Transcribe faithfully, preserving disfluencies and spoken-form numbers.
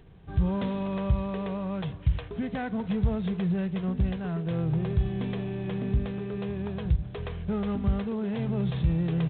Pode ficar com o que você quiser, que não tem nada a ver. Eu não mando em você,